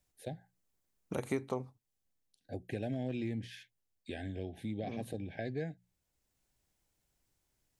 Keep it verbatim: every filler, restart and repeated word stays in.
صح. اكيد طبعا. او كلامها هو اللي يمشي، يعني لو في بقى مم. حصل حاجة